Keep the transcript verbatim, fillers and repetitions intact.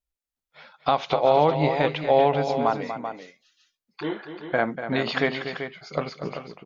After all, he had all his money. Ähm, nee, ich rede, ich rede, ist alles gut.